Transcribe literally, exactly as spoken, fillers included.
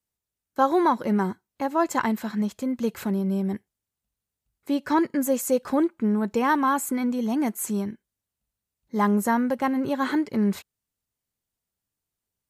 Warum auch immer, er wollte einfach nicht den Blick von ihr nehmen. Wie konnten sich Sekunden nur dermaßen in die Länge ziehen? Langsam begannen ihre Handinnenflächen